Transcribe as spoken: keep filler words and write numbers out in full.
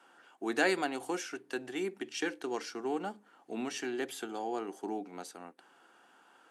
ودايما يخشوا التدريب بتيشيرت برشلونة ومش اللبس اللي هو الخروج مثلا.